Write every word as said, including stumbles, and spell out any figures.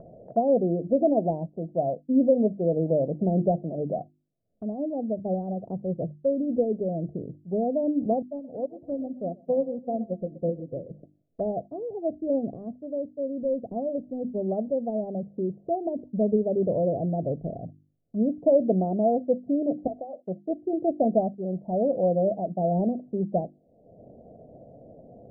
quality, they're going to last as well, even with daily wear, which mine definitely get. And I love that Vionic offers a thirty-day guarantee. Wear them, love them, or return them for a full refund within thirty days. But I have a feeling after those thirty days, our listeners will love their Vionic shoes so much they'll be ready to order another pair. Use code the Mom Hour fifteen at checkout for fifteen percent off your entire order at vionic shoes dot com.